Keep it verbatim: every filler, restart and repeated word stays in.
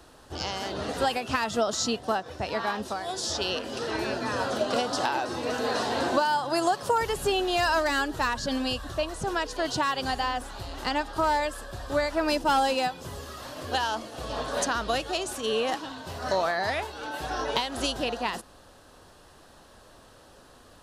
And it's like a casual chic look that you're going for. Chic. There you go. Good job. Well, we look forward to seeing you around Fashion Week. Thanks so much for chatting with us. And of course, where can we follow you? Well, Tomboy K C or M Z Katie Cass.